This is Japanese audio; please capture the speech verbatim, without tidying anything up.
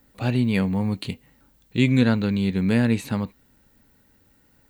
パリに赴き、イングランドにいるメアリー様